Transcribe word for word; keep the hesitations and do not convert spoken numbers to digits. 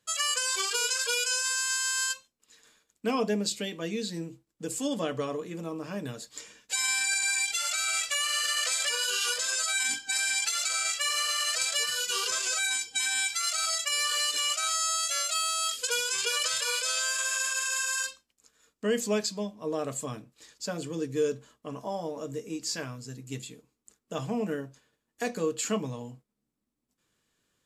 Now I'll demonstrate by using the full vibrato even on the high notes. Very flexible, a lot of fun. Sounds really good on all of the eight sounds that it gives you. The Hohner Echo Tremolo